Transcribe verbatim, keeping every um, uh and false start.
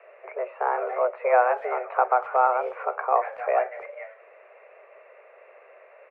sein, wo Zigaretten und Tabakwaren verkauft werden.